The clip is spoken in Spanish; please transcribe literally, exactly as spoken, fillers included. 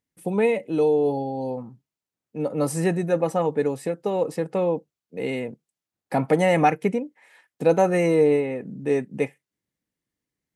Fume lo no no sé si a ti te ha pasado, pero cierto cierto, eh, campaña de marketing trata de de de